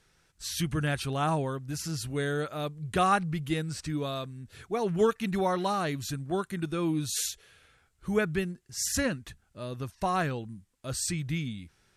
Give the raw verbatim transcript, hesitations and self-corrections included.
Supernatural Hour. This is where uh, God begins to, um, well, work into our lives and work into those who have been sent uh, the file, a C D,